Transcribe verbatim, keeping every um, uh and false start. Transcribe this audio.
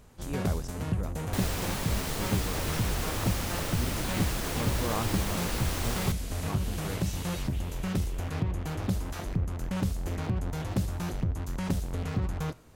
Here I was interrupted.